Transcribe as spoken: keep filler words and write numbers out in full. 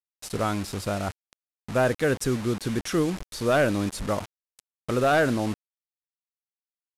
restaurang så, så här, verkar det too good to be true, så där är det nog inte så bra. Eller där är det någon